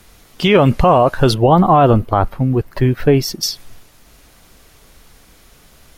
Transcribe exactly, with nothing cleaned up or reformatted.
Geon Park has one island platform with two faces.